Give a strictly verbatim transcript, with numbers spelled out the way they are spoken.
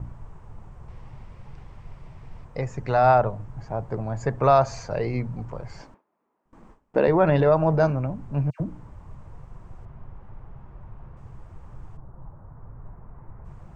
Ese, claro, exacto, como ese plus ahí, pues. Pero ahí bueno, ahí le vamos dando, ¿no? Ujú.